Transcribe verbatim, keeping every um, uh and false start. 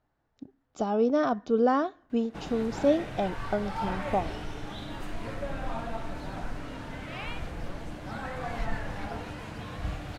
Zarinah Abdullah, Wee Choon Seng, and Ng Teng Fong.